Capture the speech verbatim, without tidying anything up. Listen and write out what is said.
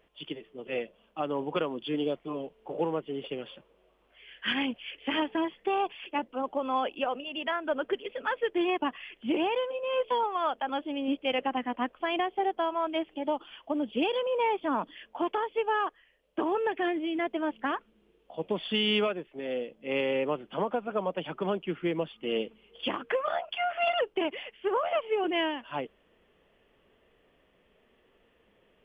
時期ですので、あの僕らもじゅうにがつを心待ちにしていました。はい、さあそしてやっぱこのよみうりランドのクリスマスといえばジュエルミネーションを楽しみにしている方がたくさんいらっしゃると思うんですけど、このジュエルミネーション、今年はどんな感じになってますか？今年はですね、えー、まず球数がまたひゃくまんきゅう増えまして。ひゃくまんきゅう増えるってすごいですよね。はい。